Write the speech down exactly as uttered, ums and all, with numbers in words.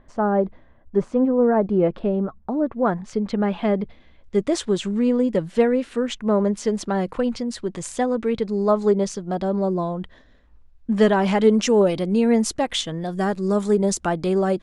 side, the singular idea came all at once into my head that this was really the very first moment since my acquaintance with the celebrated loveliness of Madame Lalande that I had enjoyed a near inspection of that loveliness by daylight